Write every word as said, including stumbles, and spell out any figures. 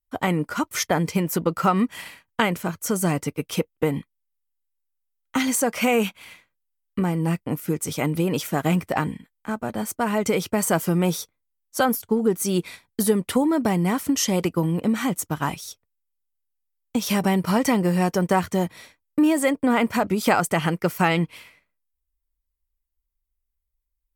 einen Kopfstand hinzubekommen, einfach zur Seite gekippt bin. »Alles okay.« Mein Nacken fühlt sich ein wenig verrenkt an, aber das behalte ich besser für mich. Sonst googelt sie Symptome bei Nervenschädigungen im Halsbereich. Ich habe ein Poltern gehört und dachte, mir sind nur ein paar Bücher aus der Hand gefallen.